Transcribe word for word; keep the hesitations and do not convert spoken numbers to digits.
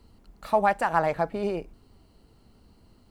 เขาวัดจากอะไรคะพี่